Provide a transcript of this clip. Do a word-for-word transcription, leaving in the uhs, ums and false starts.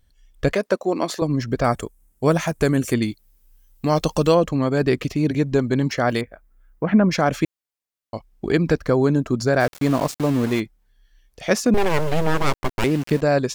تكاد تكون أصلا مش بتاعته ولا حتى ملك ليه، معتقدات ومبادئ كتير جدا بنمشي عليها وإحنا مش عارفين وإمتى اتكونت واتزرعت فينا أصلا وليه. تحس إننا عاملين وضع طبيعي كده